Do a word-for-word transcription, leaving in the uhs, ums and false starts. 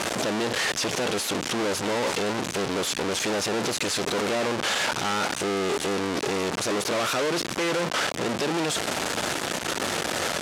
también ciertas reestructuras, ¿no? en, en, los, en los financiamientos que se otorgaron a, eh, el, eh, pues a los trabajadores, pero en términos